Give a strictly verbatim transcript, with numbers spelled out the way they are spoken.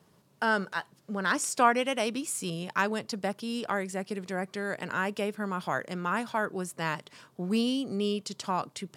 Um, I, when I started at A B C, I went to Becky, our executive director, and I gave her my heart. And my heart was that we need to talk to